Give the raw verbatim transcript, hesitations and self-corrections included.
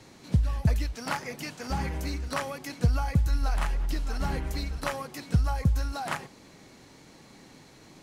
I get the light, I get the light, beat go, I get the light, the light, get the light, beat go, I get the light, the light.